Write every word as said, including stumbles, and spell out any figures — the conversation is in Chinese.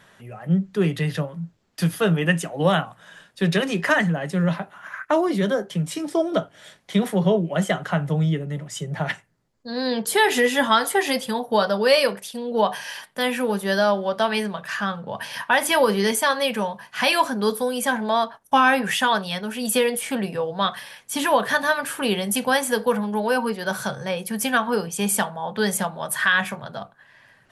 员对这种就氛围的搅乱啊，就整体看起来就是还还会觉得挺轻松的，挺符合我想看综艺的那种心态。嗯，确实是，好像确实挺火的，我也有听过，但是我觉得我倒没怎么看过。而且我觉得像那种还有很多综艺，像什么《花儿与少年》，都是一些人去旅游嘛。其实我看他们处理人际关系的过程中，我也会觉得很累，就经常会有一些小矛盾、小摩擦什么的。